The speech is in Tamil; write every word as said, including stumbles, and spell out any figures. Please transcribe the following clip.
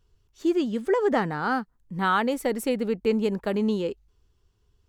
இது இவ்வளவுதானா? நானே சரி செய்து விட்டேன் என் கணினியை.